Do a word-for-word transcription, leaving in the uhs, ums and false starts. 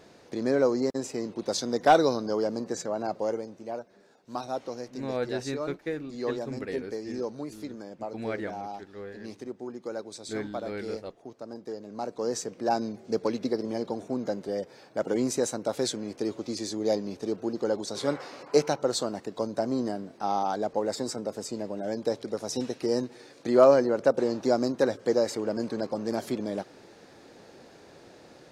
Primero la audiencia de imputación de cargos, donde obviamente se van a poder ventilar más datos de esta no, investigación que el, y obviamente el, el pedido es que, muy firme de parte del Ministerio Público de la acusación lo, para lo que justamente en el marco de ese plan de política criminal conjunta entre la provincia de Santa Fe, su Ministerio de Justicia y Seguridad y el Ministerio Público de la acusación, estas personas que contaminan a la población santafesina con la venta de estupefacientes queden privados de libertad preventivamente a la espera de seguramente una condena firme de la